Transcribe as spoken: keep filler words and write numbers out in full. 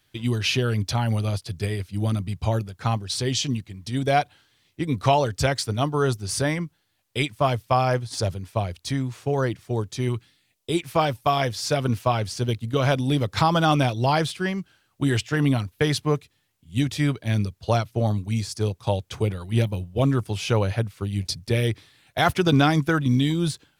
You are sharing time with us today. If you want to be part of the conversation, you can do that. You can call or text. The number is the same, eight five five, seven five two, four eight four two, eight five five, seven five, Civic. You go ahead and leave a comment on that live stream. We are streaming on Facebook, YouTube, and the platform we still call Twitter. We have a wonderful show ahead for you today. After the nine thirty news,